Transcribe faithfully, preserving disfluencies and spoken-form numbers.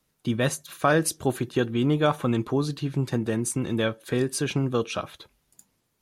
Die Westpfalz profitiert weniger von den positiven Tendenzen in der pfälzischen Wirtschaft.